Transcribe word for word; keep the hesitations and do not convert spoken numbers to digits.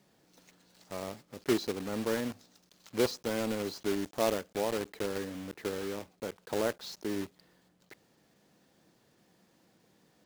uh, a piece of the membrane. This then is the product water carrying material that collects the